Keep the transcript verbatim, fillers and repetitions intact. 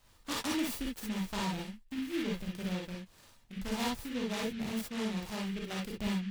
I will speak to my father, and he will think it over, and perhaps he will write and ask Rona how he would like it done.